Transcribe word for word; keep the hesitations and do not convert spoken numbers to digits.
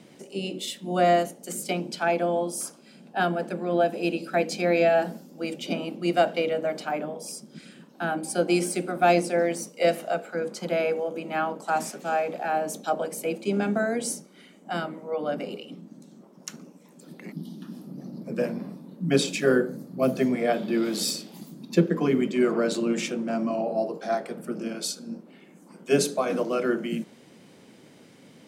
each with distinct titles. Um, with the Rule of eighty criteria, we've changed, we've updated their titles. Um, so these supervisors, if approved today, will be now classified as public safety members, um, Rule of eighty. Okay. And then, Mister Chair, one thing we had to do is typically we do a resolution memo, all the packet for this, and this by the letter would be